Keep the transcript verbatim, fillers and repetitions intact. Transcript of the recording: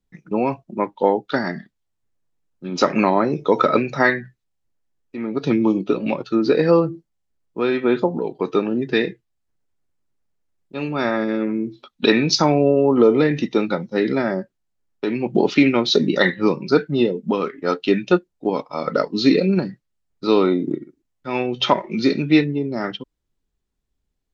đúng không? Nó có cả giọng nói, có cả âm thanh, thì mình có thể mường tượng mọi thứ dễ hơn với với góc độ của Tường là như thế. Nhưng mà đến sau lớn lên thì Tường cảm thấy là cái một bộ phim nó sẽ bị ảnh hưởng rất nhiều bởi ờ, kiến thức của ờ, đạo diễn này, rồi theo chọn diễn viên như nào cho